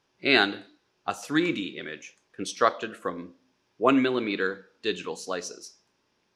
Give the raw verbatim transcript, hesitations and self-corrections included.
and a three D image constructed from one millimeter digital slices.